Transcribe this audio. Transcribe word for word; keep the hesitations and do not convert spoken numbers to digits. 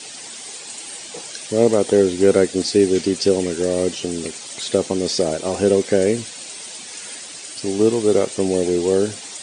Right about there is good. I can see the detail in the garage and the stuff on the side. I'll hit OK. It's a little bit up from where we were.